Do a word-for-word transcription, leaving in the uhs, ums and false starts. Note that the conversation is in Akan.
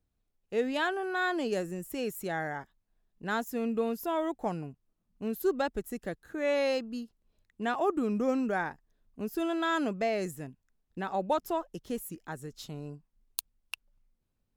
Ewia no n'ano yɛ dzen seesiara, nanso ndɔnsuon rekɔ no, nsu bɛpete kakraa bi, na odu ndondo a, nsu no n'ano bɛyɛ dzen, na ɔbɔtɔ ekesi adzekyee.